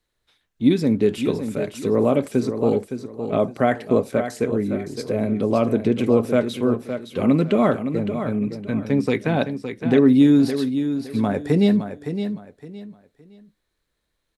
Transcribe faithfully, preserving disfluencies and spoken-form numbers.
using digital using effects. Digital there were a lot of physical, of physical uh, practical uh, effects practical that were effects used, that were and used, a lot of the digital effects were done in the dark, done in the dark, and, and, and things like that. Things like that. They were used, they were used, in my opinion, my opinion, my opinion, my opinion.